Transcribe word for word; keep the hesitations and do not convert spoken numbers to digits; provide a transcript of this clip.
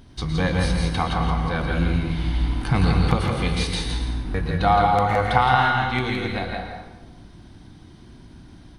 some vets, and he talked about that, but he kind of puffy-faced. That the dog don't have time to deal with that.